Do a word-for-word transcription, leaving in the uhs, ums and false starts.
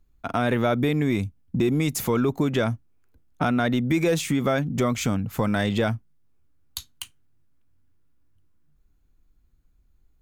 and River Benue dey meet for Lokoja and na the biggest river junction for Naija.